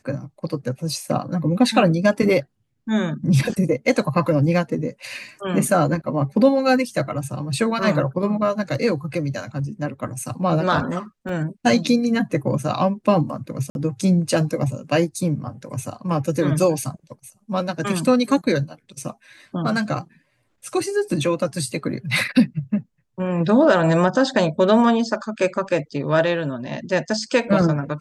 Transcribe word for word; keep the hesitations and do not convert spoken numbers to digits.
クなことって私さ、なんか昔から苦手で、うん。苦手で、絵とか描くの苦手で。でうん。さ、なんかまあ子供ができたからさ、まあしょうがないからうん。子供がなんか絵を描けみたいな感じになるからさ、まあなんかまあね。うん。最近になってこうさ、アンパンマンとかさ、ドキンちゃんとかさ、バイキンマンとかさ、まあ例えうん。ばゾウさんとかさ、まあなんか適うん。当に描くようになるとさ、うん。まあなんか少しずつ上達してくるよね。うん、どうだろうね。まあ確かに子供にさ、かけかけって言われるのね。で、私結構さ、なんうん。か